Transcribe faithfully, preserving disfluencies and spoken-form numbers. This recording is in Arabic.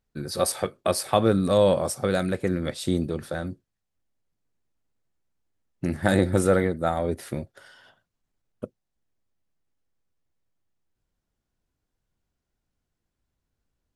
اصحاب اصحاب ال اه اصحاب الاملاك اللي وحشين دول، فاهم. ايوه درجة دعوت فيهم.